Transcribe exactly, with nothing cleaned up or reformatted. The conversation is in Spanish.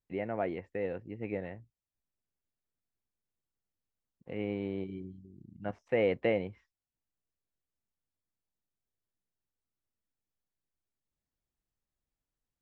Adriano Ballesteros, ¿y ese quién es? Eh, no sé, tenis.